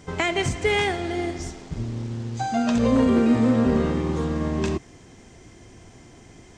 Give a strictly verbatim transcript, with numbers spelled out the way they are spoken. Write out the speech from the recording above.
and it still is.